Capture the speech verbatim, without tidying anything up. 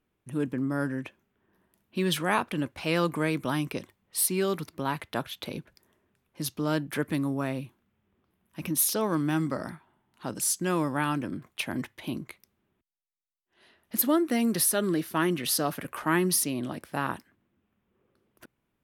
who had been murdered. He was wrapped in a pale gray blanket, sealed with black duct tape, his blood dripping away. I can still remember how the snow around him turned pink. It's one thing to suddenly find yourself at a crime scene like that.